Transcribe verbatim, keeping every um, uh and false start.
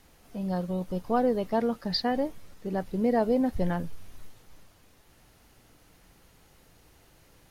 En Agropecuario de Carlos Casares de la Primera B Nacional.